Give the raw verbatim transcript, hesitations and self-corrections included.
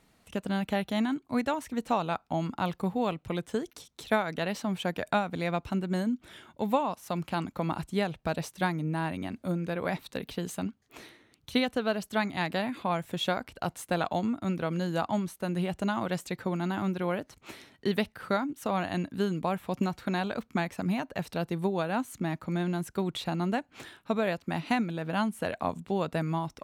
Katarina Kärkkäinen, och idag ska vi tala om alkoholpolitik, krögare som försöker överleva pandemin och vad som kan komma att hjälpa restaurangnäringen under och efter krisen. Kreativa restaurangägare har försökt att ställa om under de nya omständigheterna och restriktionerna under året. I Växjö så har en vinbar fått nationell uppmärksamhet efter att i våras med kommunens godkännande har börjat med hemleveranser av både mat